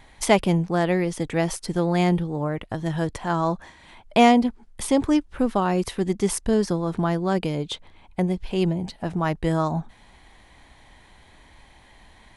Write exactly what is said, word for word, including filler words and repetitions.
Second letter is addressed to the landlord of the hotel and simply provides for the disposal of my luggage and the payment of my bill.